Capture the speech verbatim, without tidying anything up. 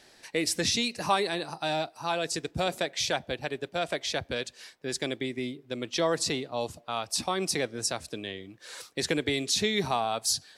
It's the sheet hi- uh, highlighted the perfect shepherd, headed the perfect shepherd, that is going to be the, the majority of our time together this afternoon. It's going to be in two halves.